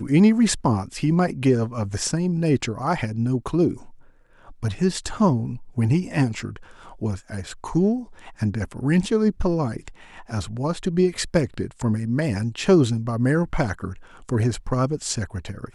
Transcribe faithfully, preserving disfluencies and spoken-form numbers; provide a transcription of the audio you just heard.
Any response he might give of the same nature I had no clue, but his tone when he answered was as cool and deferentially polite as was to be expected from a man chosen by Mayor Packard for his private secretary.